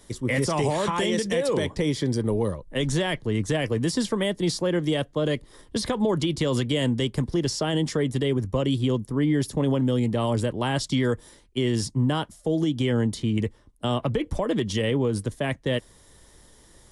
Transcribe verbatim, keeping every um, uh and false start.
with it's just a the hard highest thing to do. Expectations in the world. Exactly, exactly. This is from Anthony Slater of The Athletic. Just a couple more details. Again, they complete a sign-and trade today with Buddy Hield, three years, twenty-one million dollars. That last year is not fully guaranteed. Uh, a big part of it, Jay, was the fact that